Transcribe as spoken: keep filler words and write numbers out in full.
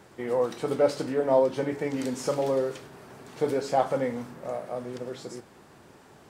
Or to the best of your knowledge, anything even similar to this happening uh, on the university?